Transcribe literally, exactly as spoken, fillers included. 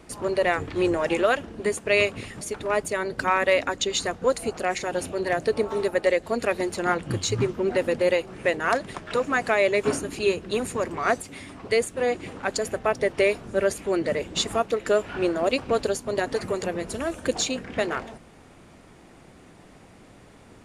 răspunderea minorilor, despre situația în care aceștia pot fi trași la răspundere atât din punct de vedere contravențional cât și din punct de vedere penal, tocmai ca elevii să fie informați despre această parte de răspundere și faptul că minorii pot răspunde atât contravențional cât și penal.